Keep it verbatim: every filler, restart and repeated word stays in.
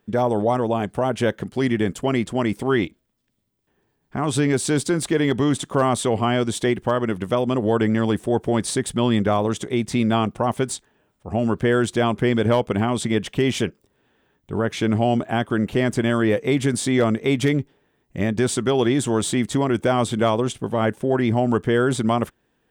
dollars waterline project completed in twenty twenty-three. Housing assistance getting a boost across Ohio. The State Department of Development awarding nearly four point six million dollars to eighteen nonprofits for home repairs, down payment help, and housing education. Direction Home Akron-Canton Area Agency on Aging and Disabilities will receive two hundred thousand dollars to provide forty home repairs and modifications.